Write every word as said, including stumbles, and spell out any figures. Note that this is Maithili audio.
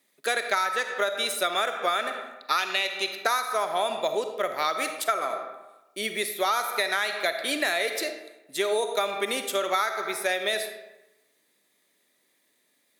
एकर काजक प्रति समर्पण आ नैतिकतासँ हम बहुत प्रभावित छलहुँ। ई विश्वास केनाइ कठिन अछि जे ओ कंपनी छोड़बाक विषयमे